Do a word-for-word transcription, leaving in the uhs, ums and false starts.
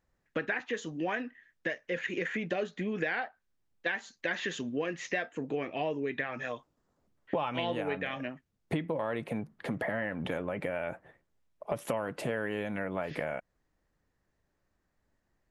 But that's just one that if he, if he does do that, that's that's just one step from going all the way downhill. Well, I mean, all the yeah, way downhill. People are already can compare him to like a authoritarian or like a